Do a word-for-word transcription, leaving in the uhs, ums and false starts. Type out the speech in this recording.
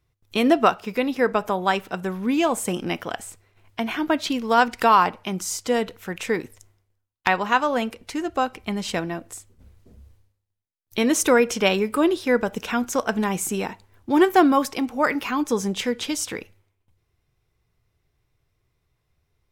In the book, you're going to hear about the life of the real Saint Nicholas and how much he loved God and stood for truth. I will have a link to the book in the show notes. In the story today, you're going to hear about the Council of Nicaea, one of the most important councils in church history.